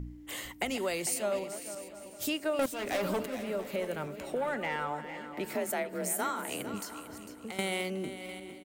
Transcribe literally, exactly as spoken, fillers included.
Anyway, so he goes like, I hope you'll be okay that I'm poor now because I resigned. And